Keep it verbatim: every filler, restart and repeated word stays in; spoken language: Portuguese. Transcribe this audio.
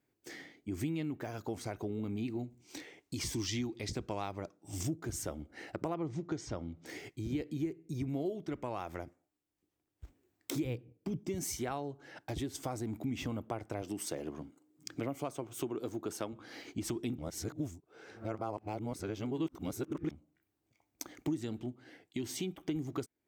Eu vinha no carro a conversar com um amigo e surgiu esta palavra vocação. A palavra vocação e, e, e uma outra palavra que é potencial, às vezes fazem-me comichão na parte de trás do cérebro. Mas vamos falar sobre, sobre a vocação e sobre a nossa Por exemplo, eu sinto que tenho vocação